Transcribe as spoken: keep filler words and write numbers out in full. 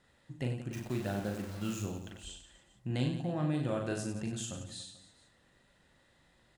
tempo de cuidar da vida dos outros, nem com a melhor das intenções.